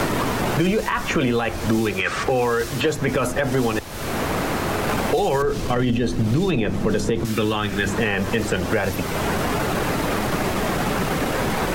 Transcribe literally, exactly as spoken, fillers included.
Do you actually like doing it, or just because everyone is? Or are you just doing it for the sake of belongingness and instant gratification?